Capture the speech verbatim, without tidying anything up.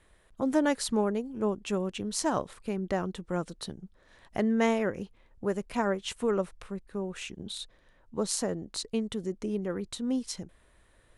On the next morning Lord George himself came down to Brotherton, and Mary, with a carriage full of precautions, was sent into the deanery to meet him.